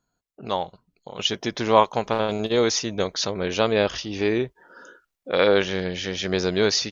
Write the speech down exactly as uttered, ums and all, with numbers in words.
Non, j'étais toujours accompagné aussi, donc ça m'est jamais arrivé. Euh, j'ai j'ai- j'ai mes amis aussi